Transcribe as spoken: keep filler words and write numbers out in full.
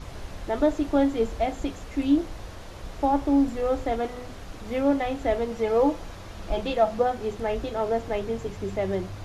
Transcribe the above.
Number sequence is S six three four two zero seven zero nine seven zero and date of birth is nineteen August nineteen sixty-seven.